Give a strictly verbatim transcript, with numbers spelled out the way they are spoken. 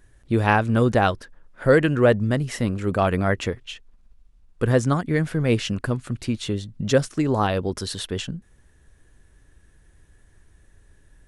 You have, no doubt, heard and read many things regarding our church. But has not your information come from teachers justly liable to suspicion?